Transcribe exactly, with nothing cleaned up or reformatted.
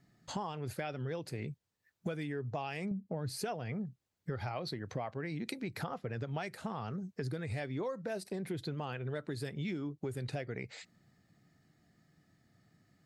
Han with Fathom Realty, whether you're buying or selling your house or your property, you can be confident that Mike Hahn is going to have your best interest in mind and represent you with integrity.